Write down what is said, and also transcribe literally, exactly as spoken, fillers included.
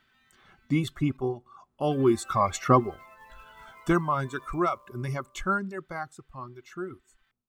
These people always cause trouble. Their minds are corrupt, and they have turned their backs upon the truth.